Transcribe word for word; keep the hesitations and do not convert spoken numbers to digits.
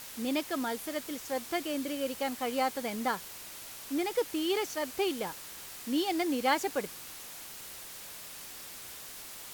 നിനക്ക് മത്സരത്തിൽ ശ്രദ്ധ കേന്ദ്രീകരിക്കാൻ കഴിയാത്തത് എന്താ? നിനക്ക് തീരെ ശ്രദ്ധയില്ല. നീ എന്നെ നിരാശപ്പെടുത്തി.